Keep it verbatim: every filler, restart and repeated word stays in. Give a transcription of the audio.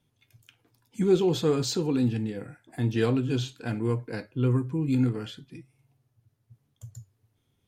He was also a civil engineer and geologist and worked at Liverpool University.